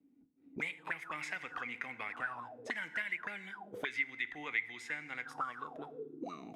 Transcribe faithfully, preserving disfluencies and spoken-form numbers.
Mais quand vous pensez à votre premier compte bancaire, tu sais, dans le temps à l'école, là, vous faisiez vos dépôts avec vos scènes dans la petite enveloppe, là. Hmm.